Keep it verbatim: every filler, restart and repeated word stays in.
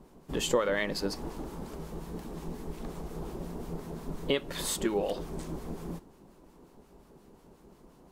destroy their anuses. Imp stool.